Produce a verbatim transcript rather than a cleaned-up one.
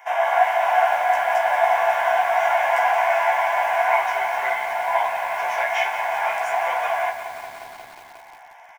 How to improve on perfection. That's the problem.